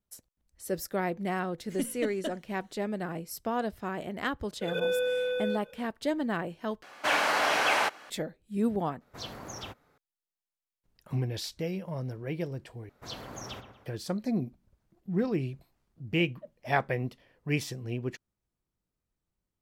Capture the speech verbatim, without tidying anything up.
Subscribe now to the series on Capgemini, Spotify, and Apple channels, and let Capgemini help sure you want. I'm going to stay on the regulatory because something really big happened recently, which